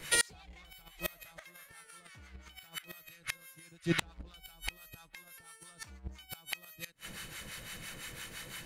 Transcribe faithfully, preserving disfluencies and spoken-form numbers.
Te dá pula, tá pula, tá pula, tá pula, tá pula dentro.